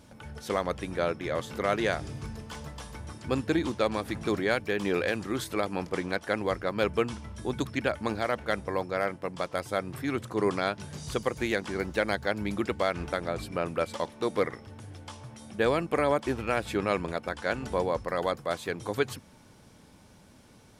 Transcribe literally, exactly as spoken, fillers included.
Selamat tinggal di Australia. Menteri Utama Victoria Daniel Andrews telah memperingatkan warga Melbourne untuk tidak mengharapkan pelonggaran pembatasan virus corona seperti yang direncanakan minggu depan tanggal sembilan belas Oktober. Dewan Perawat Internasional mengatakan bahwa perawat pasien COVID sembilan belas